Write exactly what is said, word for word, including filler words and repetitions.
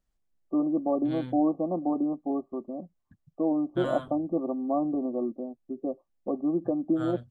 तो उनकी बॉडी में हम्म। पोर्स है ना, बॉडी में पोर्स होते हैं, तो उनसे हाँ असंख्य ब्रह्मांड निकलते हैं, ठीक है। और जो भी कंटिन्यूअस हाँ